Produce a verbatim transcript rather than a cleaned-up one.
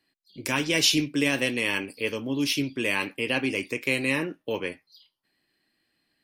Gaia sinplea denean edo modu sinplean erabil daitekeenean, hobe.